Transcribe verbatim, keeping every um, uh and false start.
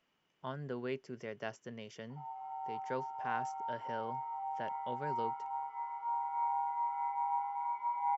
On the way to their destination, they drove past A hill that overlooked